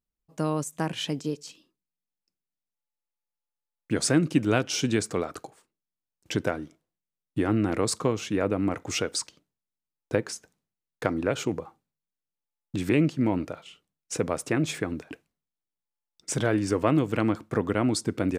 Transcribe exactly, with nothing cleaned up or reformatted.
to starsze dzieci. Piosenki dla trzydziestolatków. Czytali Joanna Roskosz i Adam Markuszewski. Tekst Kamila Szuba. Dźwięk i montaż Sebastian Świąder. Zrealizowano w ramach programu stypendialnego